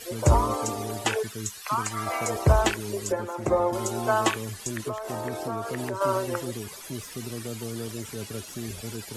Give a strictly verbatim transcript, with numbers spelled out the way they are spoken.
Jest to droga do największej atrakcji